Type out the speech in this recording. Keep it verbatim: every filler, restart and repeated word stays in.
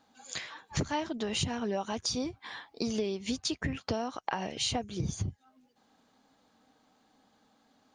Frère de Charles Ratier, il est viticulteur à Chablis.